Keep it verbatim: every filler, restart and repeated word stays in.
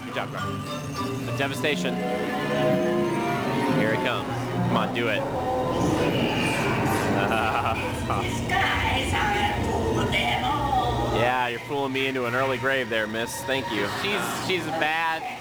Good job, Grimer. The devastation. Here it comes. Come on, do it. Yeah, you're fooling me into an early grave there, miss. Thank you. She's she's bad.